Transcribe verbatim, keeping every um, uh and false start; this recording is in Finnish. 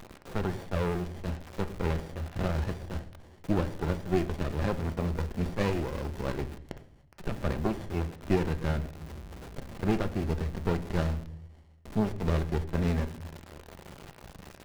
toritaulutta, soppaletta, raahetta, kivattuvat viikosaarilla helpottamaan kohti peijoaukua, eli Tapparin bussilla kierretään. Ritakiikot ehkä poikkeaa muista valtiosta niin, että